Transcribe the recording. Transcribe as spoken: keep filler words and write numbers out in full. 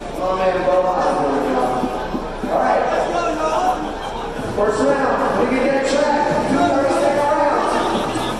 My man, Bo Osborne. All right. First round, we can get a track. Two thirty second rounds.